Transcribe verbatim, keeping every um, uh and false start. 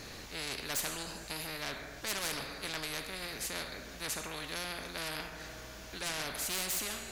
eh, la salud en general. Pero bueno, en la medida que se desarrolla la, la ciencia,